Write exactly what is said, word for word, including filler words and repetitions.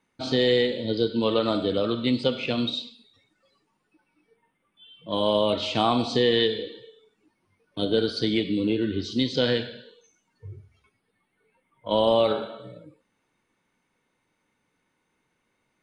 से हज़रत मौलाना जलालुद्दीन साहब शम्स, और शाम से हज़रत सैयद मुनीरुल हिस्नी साहब, और